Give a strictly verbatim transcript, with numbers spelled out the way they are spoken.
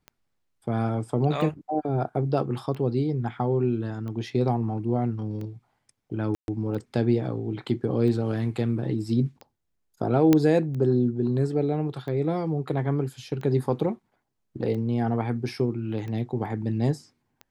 ف فممكن اه. بقى أبدأ بالخطوة دي، إن أحاول أنيجوشيت على الموضوع، إنه لو مرتبي أو الكي بي ايز أو أيا كان بقى يزيد، فلو زاد بال... بالنسبة اللي أنا متخيلها ممكن أكمل في الشركة دي فترة، لأني أنا بحب الشغل هناك وبحب الناس.